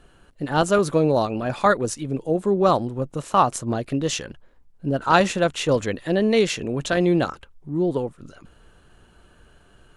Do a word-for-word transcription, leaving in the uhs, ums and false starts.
And as I was going along, my heart was even overwhelmed with the thoughts of my condition, and that I should have children, and a nation which I knew not ruled over them.